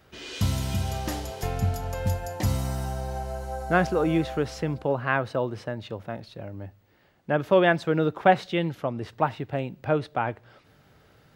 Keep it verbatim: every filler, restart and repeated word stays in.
Nice little use for a simple household essential. Thanks, Jeremy. Now, before we answer another question from the Splashy Paint post bag,